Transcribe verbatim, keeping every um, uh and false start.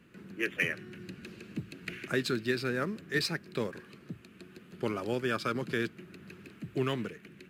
Yes, I am. Ha dicho Yes, I am. Es actor. Por la voz ya sabemos que es un hombre.